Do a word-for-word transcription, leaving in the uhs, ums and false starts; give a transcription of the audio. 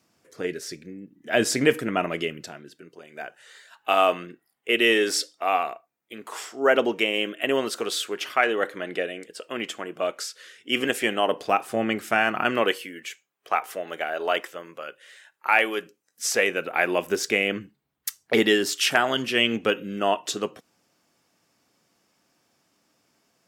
played a, sig- a significant amount of my gaming time has been playing that. Um, it is uh incredible game. Anyone that's got a Switch, highly recommend getting. It's only twenty bucks. Even if you're not a platforming fan, I'm not a huge platformer guy. I like them, but I would say that I love this game. It is challenging, but not to the point